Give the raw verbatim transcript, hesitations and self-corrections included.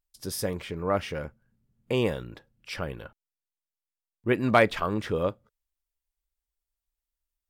to sanction Russia and China. Written by Chang Che.